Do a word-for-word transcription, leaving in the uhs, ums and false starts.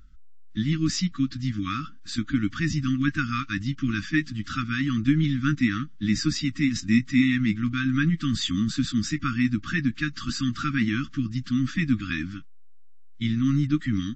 Lire aussi Côte d'Ivoire, ce que le président Ouattara a dit pour la fête du travail en deux mille vingt et un, les sociétés S D T M et Global Manutention se sont séparées de près de quatre cents travailleurs pour, dit-on, fait de grève. Ils n'ont ni documents,